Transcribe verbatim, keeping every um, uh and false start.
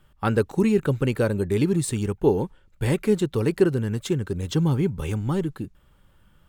அந்த courier கம்பெனிகாரங்க delivery செய்யறப்போ பேக்கேஜ தொலைக்கிறத நினைச்சு எனக்கு நெஜமாவே பயமா இருக்கு.